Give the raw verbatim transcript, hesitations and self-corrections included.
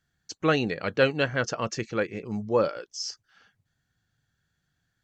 explain it. I don't know how to articulate it in words.